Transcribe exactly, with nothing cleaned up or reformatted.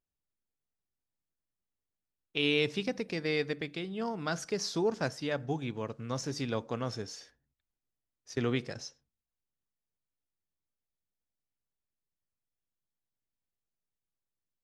Eh, fíjate que de, de pequeño, más que surf, hacía boogie board. No sé si lo conoces, si lo ubicas.